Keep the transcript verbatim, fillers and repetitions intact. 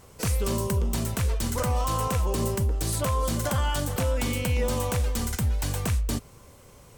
Sto provo soltanto io.